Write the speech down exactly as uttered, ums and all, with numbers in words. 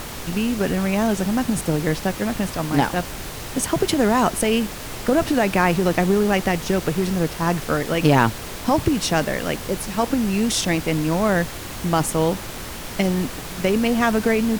maybe, but in reality, it's like, I'm not going to steal your stuff. You're not going to steal my no. stuff. Just help each other out. Say, go up to that guy who, like, I really like that joke, but here's another tag for it. Like, yeah. help each other. Like, it's helping you strengthen your muscle, and they may have a great new